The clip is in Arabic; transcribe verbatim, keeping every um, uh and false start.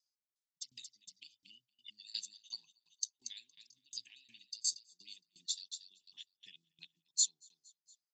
تقدر تنبهني إن لازم أتحرك، ومع الوقت قدرت أتعلم من الجلسة الطويلة والمشاكل أكثر من التصور.